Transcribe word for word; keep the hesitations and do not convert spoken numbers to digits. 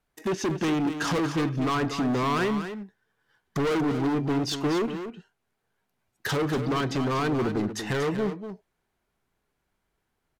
this had been COVID ninety-nine, boy, would we have been screwed. COVID ninety-nine would have been terrible.